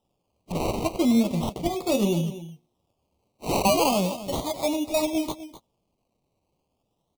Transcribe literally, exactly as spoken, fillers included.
Hätte mir das Pinseln. Hey, das hat einen kleinen